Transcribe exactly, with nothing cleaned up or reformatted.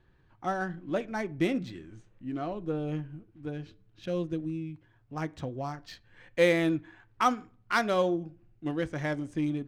our late night binges, you know, the the shows that we like to watch. And I'm I know Marissa hasn't seen it,